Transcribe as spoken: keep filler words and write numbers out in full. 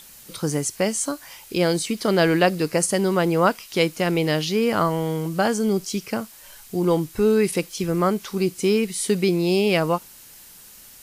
d'autres espèces. Et ensuite, on a le lac de Castelnau-Magnoac qui a été aménagé en base nautique où l'on peut effectivement tout l'été se baigner et avoir